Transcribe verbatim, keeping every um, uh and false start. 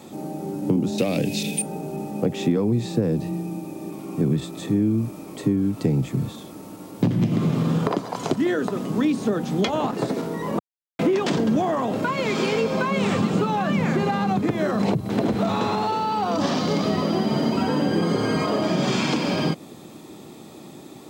And besides, like she always said, it was too, too dangerous. Years of research lost. Heal the world. Fire, Giddy, fire! Son, get out of here! Ah!